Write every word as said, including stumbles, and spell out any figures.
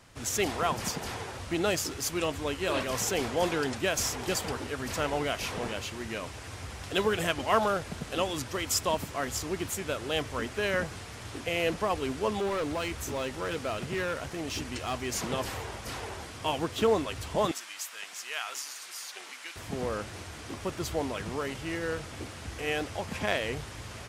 the same route. It'd be nice so we don't have to, like, yeah, like I was saying, wander and guess, guesswork every time. Oh gosh, oh gosh, here we go. And then we're gonna have armor and all this great stuff. All right, so we can see that lamp right there, and probably one more light, like right about here. I think this should be obvious enough. Oh, we're killing like tons of these things. Yeah, this is, this is gonna be good for. We'll put this one like right here, and okay.